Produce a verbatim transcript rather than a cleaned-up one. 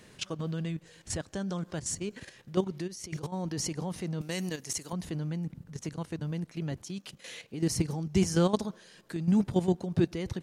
qu'on en a eu certains dans le passé, donc de ces grands, de ces grands phénomènes, de ces grands phénomènes, de ces grands phénomènes climatiques et de ces grands désordres que nous provoquons peut-être et